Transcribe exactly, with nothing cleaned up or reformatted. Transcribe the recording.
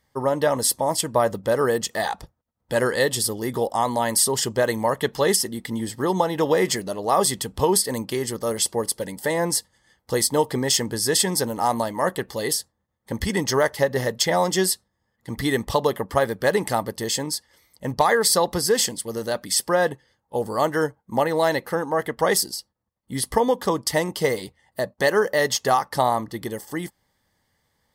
The Rundown is sponsored by the BettorEdge app. BettorEdge is a legal online social betting marketplace that you can use real money to wager that allows you to post and engage with other sports betting fans, place no commission positions in an online marketplace, compete in direct head-to-head challenges, compete in public or private betting competitions, and buy or sell positions, whether that be spread, over-under, money line at current market prices. Use promo code ten K at better edge dot com to get a free